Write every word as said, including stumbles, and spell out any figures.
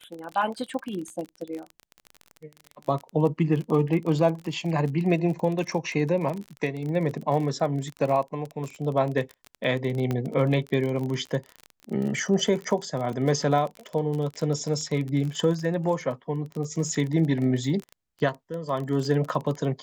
musun ya? Bence çok iyi hissettiriyor. Bak olabilir. Öyle özellikle şimdi hani bilmediğim konuda çok şey demem. Deneyimlemedim ama mesela müzikle rahatlama konusunda ben de e, deneyimledim. Örnek veriyorum bu işte. Hmm, Şunu şey çok severdim. Mesela tonunu, tınısını sevdiğim, sözlerini boş ver. Tonunu, tınısını sevdiğim bir müziğin yattığım zaman gözlerimi kapatırım,